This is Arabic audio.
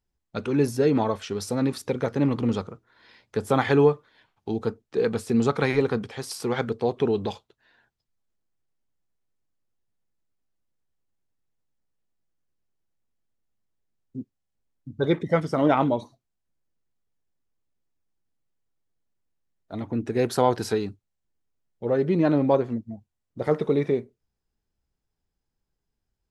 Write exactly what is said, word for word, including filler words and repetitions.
هتقولي ازاي؟ معرفش، بس انا نفسي ترجع تاني من غير مذاكره. كانت سنه حلوه، وكانت بس المذاكره هي اللي كانت بتحسس الواحد بالتوتر والضغط. انت جبت كام في ثانويه عامه اصلا؟ انا كنت جايب سبعة وتسعين. قريبين يعني من بعض في المجموع. دخلت كليه ايه؟